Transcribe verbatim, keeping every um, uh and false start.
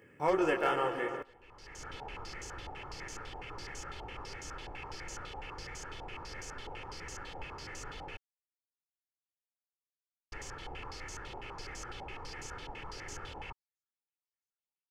How do they turn off it?